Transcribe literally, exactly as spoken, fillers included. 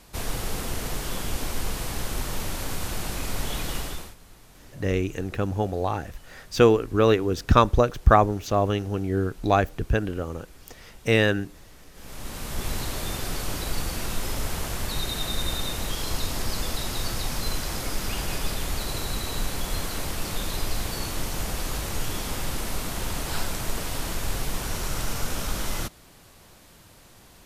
day and come home alive. So really it was complex problem solving when your life depended on it. And